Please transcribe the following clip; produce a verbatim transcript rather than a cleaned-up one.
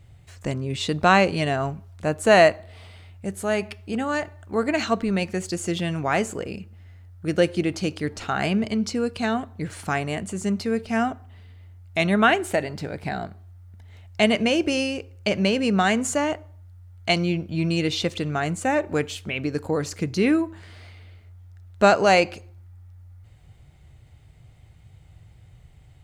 then you should buy it, you know, that's it. It's like, you know what? We're going to help you make this decision wisely. We'd like you to take your time into account, your finances into account, and your mindset into account. And it may be, it may be mindset, and you, you need a shift in mindset, which maybe the course could do. But like,